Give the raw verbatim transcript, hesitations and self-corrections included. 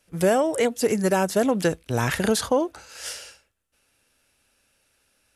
Wel op de, inderdaad wel op de lagere school.